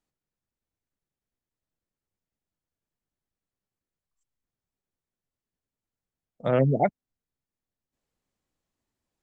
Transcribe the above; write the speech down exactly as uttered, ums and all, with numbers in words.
أنا معاك.